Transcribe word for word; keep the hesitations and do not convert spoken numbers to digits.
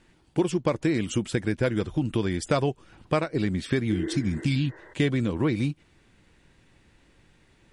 Por su parte, el subsecretario adjunto de Estado para el Hemisferio Occidental, Kevin O'Reilly,